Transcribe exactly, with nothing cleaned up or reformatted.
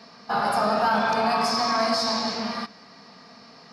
It's all about the next generation.